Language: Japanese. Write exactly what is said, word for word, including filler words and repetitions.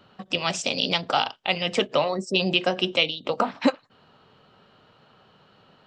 ってましたね。なんか、あの、ちょっと温泉出かけたりとか。